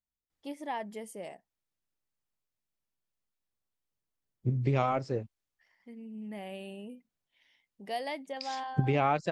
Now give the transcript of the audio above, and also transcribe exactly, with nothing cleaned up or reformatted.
किस राज्य से है? बिहार से। नहीं, गलत जवाब। बिहार से